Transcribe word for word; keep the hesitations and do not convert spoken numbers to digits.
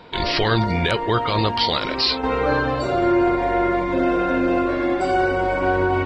Informed network on the planet.